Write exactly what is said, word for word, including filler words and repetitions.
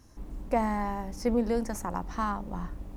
แกฉันมีเรื่องจะสารภาพว่ะ